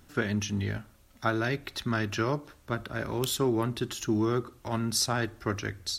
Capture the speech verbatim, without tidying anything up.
software engineer. I liked my job, but I also wanted to work on side projects.